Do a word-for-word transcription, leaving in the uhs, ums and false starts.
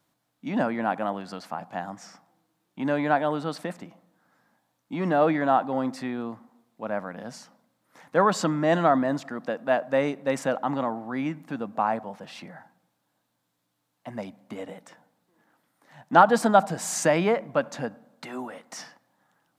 You know you're not going to lose those five pounds. You know you're not going to lose those fifty. You know you're not going to whatever it is. There were some men in our men's group that, that they, they said, I'm going to read through the Bible this year. And they did it. Not just enough to say it, but to do it.